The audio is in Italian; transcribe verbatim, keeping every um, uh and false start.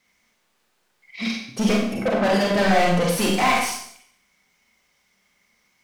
Ti capisco perfettamente, sì, eh,